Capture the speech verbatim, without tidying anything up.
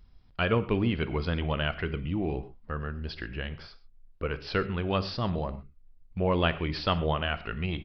"I don't believe it was anyone after the mule," murmured Mister Jenks, "but it certainly was someone. More likely someone after me."